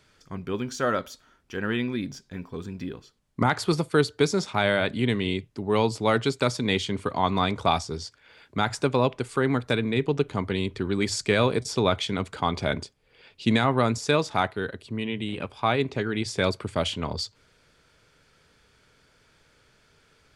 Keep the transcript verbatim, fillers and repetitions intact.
on building startups, generating leads, and closing deals. Max was the first business hire at Udemy, the world's largest destination for online classes. Max developed the framework that enabled the company to really scale its selection of content. He now runs Sales Hacker, a community of high-integrity sales professionals.